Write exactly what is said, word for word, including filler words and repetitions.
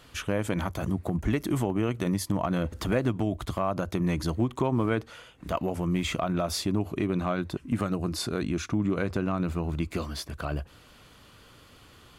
schreifen, hat er nur komplett überwirkt, dann ist nur eine zweite Burg dran, dass demnächst gut kommen wird. Da war für mich Anlass hier noch eben halt, Ivan noch ins äh, ihr Studio einzuladen für die Kirmes der Kalle.